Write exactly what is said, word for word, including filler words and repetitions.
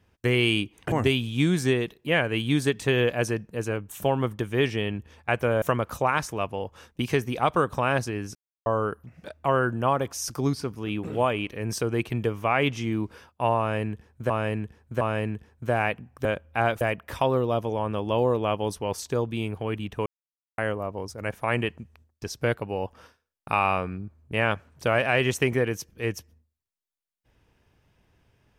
They Porn. they use it, yeah, they use it to as a as a form of division at the from a class level, because the upper classes are are not exclusively white, and so they can divide you on the, on, the, on that the uh, that color level on the lower levels while still being hoity-toity higher levels, and I find it despicable. Um, yeah, so I, I just think that it's it's